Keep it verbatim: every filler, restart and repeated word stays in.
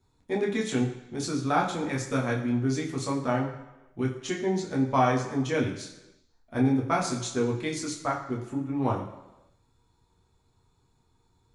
In the kitchen, Missus Latch and Esther had been busy for some time with chickens and pies and jellies, and in the passage there were cases packed with fruit and wine.